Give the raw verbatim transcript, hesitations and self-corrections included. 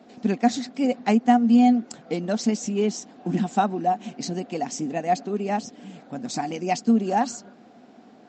Pero el caso es que hay también, eh, no sé si es una fábula, eso de que la sidra de Asturias, cuando sale de Asturias,